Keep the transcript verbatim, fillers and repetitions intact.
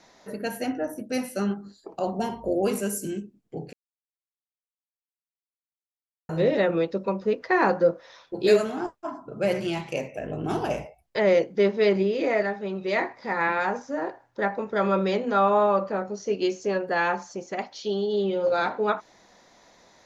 Fica sempre assim, pensando alguma coisa assim, porque, É, é muito complicado. porque E ela o não é uma velhinha quieta, ela não é. é, deveria era vender a casa para comprar uma menor, que ela conseguisse andar assim certinho, lá com a